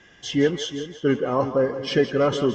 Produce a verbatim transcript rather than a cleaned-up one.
Cients tritt auch bei Jack Russell